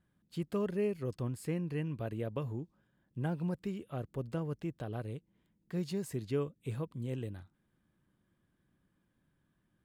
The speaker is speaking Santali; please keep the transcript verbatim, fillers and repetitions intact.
ᱪᱤᱛᱚᱨ ᱨᱮ ᱨᱚᱛᱚᱱ ᱥᱮᱱ ᱨᱮᱱ ᱵᱟᱨᱭᱟ ᱵᱟᱹᱦᱩ ᱱᱟᱜᱢᱚᱛᱤ ᱟᱨ ᱯᱚᱫᱽᱫᱟᱵᱚᱛᱤ ᱛᱟᱞᱟᱨᱮ ᱠᱟᱹᱭᱡᱟᱹ ᱥᱤᱨᱡᱟᱹᱣ ᱮᱦᱚᱵ ᱧᱮᱞ ᱮᱱᱟ ᱾